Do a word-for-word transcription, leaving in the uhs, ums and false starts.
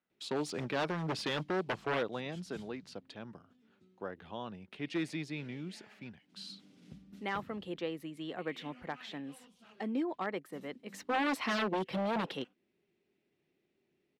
and gathering the sample before it lands in late September. Greg Hawley, K J Z Z News, Phoenix. Now from K J Z Z Original Productions, a new art exhibit explores how we communicate.